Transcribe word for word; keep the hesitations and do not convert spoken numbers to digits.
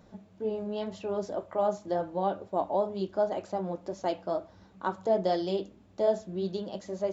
premiums rose across the board for all vehicles except motorcycles after the latest bidding exercise